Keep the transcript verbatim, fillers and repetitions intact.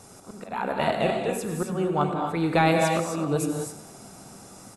get out of it. If this really want that for you guys, for all you listeners.